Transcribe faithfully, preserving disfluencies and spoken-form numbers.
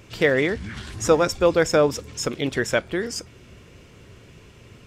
carrier. So let's build ourselves some interceptors.